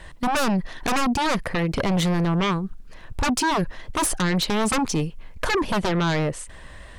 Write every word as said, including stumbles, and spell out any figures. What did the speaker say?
And then an idea occurred to Angela Normand. "Pardieu, this armchair is empty. Come hither, Marius."